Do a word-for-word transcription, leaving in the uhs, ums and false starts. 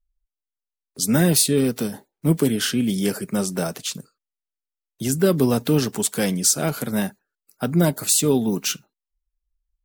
Зная все это, мы порешили ехать на сдаточных. Езда была тоже, пускай не сахарная, однако все лучше.